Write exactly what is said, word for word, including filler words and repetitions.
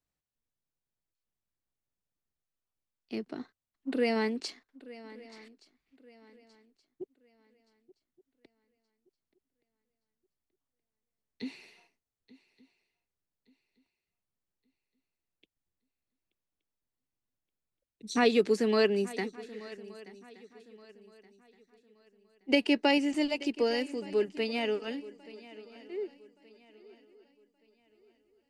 Epa, revancha, revancha, revancha, revancha. Ay, yo puse modernista. ¿De qué país es el equipo de fútbol Peñarol?